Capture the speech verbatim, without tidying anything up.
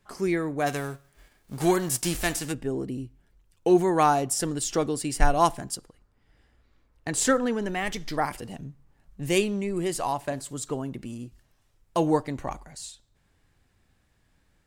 clear whether Gordon's defensive ability overrides some of the struggles he's had offensively. And certainly when the Magic drafted him, they knew his offense was going to be a work in progress.